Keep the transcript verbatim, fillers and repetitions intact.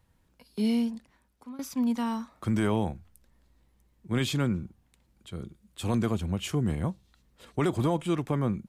예, 고맙습니다. 근데요, 은혜 씨는 저, 저런 데가 정말 처음이에요? 원래 고등학교 졸업하면